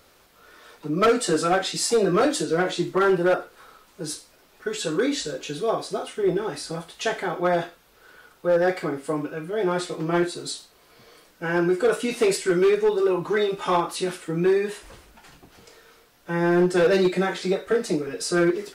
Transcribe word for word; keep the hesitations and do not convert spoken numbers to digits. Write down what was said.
The motors, I've actually seen the motors are actually branded up as Prusa Research as well, so that's really nice. So I'll have to check out where where they're coming from, but they're very nice little motors. And we've got a few things to remove, all the little green parts you have to remove, and uh, then you can actually get printing with it. So it's